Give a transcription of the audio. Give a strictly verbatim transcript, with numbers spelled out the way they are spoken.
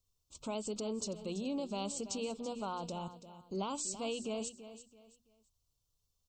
President of the University of Nevada, Las Vegas.